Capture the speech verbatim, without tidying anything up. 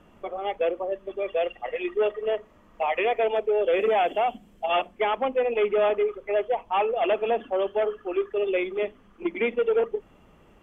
ઘર પાસે ઘર ભાડે લીધું હતું ને ભાડેના ઘરમાં તેઓ રહી રહ્યા હતા ત્યાં પણ તેને લઈ જવા દેવી શક્યતા છે. હાલ અલગ અલગ સ્થળો પર પોલીસ લઈને નીકળી છે.